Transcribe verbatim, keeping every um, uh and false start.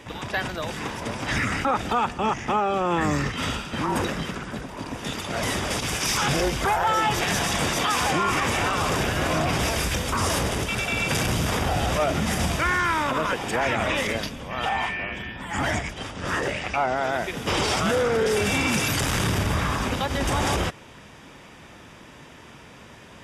站着走。哈哈哈哈！喂，他们很厉害的，哎哎哎！赶紧跑！